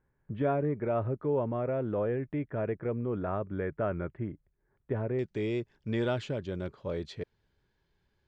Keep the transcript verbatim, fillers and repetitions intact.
જ્યારે ગ્રાહકો અમારા લોયલ્ટી કાર્યક્રમનો લાભ લેતા નથી, ત્યારે તે નિરાશાજનક હોય છે.